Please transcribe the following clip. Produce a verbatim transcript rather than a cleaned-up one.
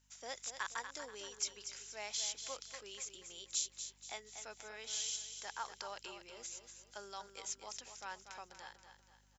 Efforts are underway to refresh Boat Quay's image and refurbish the outdoor areas along its waterfront promenade.